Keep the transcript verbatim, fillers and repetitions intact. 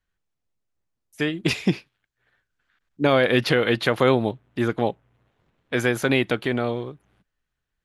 Sí. No, hecho, hecho fue humo. Hizo como ese sonidito que uno.